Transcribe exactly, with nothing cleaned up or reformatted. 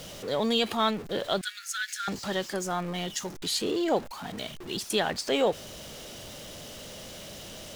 Onu yapan adamın zaten para kazanmaya çok bir şeyi yok. Hani ihtiyacı da yok.